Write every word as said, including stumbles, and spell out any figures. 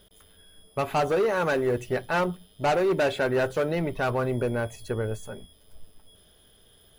و فضای عملیاتی امن برای بشریت را نمیتوانیم به نتیجه برسانیم.